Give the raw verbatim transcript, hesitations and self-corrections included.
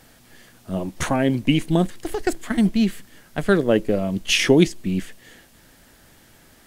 Um, Prime Beef Month. What the fuck is Prime Beef? I've heard of like um, Choice Beef.